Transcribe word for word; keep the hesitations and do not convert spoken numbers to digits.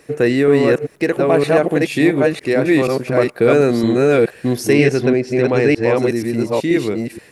Aí eu ia queria compartilhar contigo, que acho que é um assunto bacana, não, não sei exatamente se tem uma real, uma definitiva,